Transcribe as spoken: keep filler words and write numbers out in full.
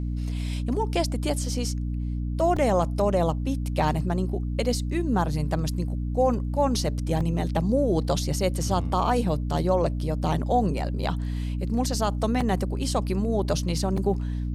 Ja mulla kesti, tiedätkö, siis todella, todella pitkään, että mä niinku edes ymmärsin tämmöistä niinku kon- konseptia nimeltä muutos ja se, että se saattaa aiheuttaa jollekin jotain ongelmia. Että mulla se saattoi mennä, että joku isokin muutos, niin se on niinku